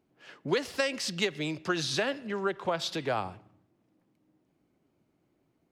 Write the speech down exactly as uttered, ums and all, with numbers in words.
With thanksgiving, present your request to God.